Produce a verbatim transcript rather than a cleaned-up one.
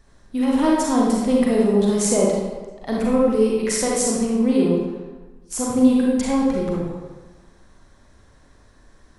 You have had time to think over what I said, and probably expect something real, something you could tell people.